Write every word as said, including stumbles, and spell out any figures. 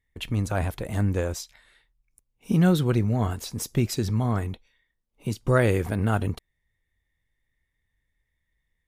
which means I have to end this. He knows what he wants and speaks his mind. He's brave and not intimidated.